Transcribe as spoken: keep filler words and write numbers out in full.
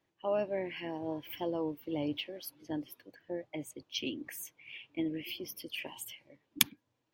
However, her fellow villagers misunderstood her as a jinx and refused to trust her.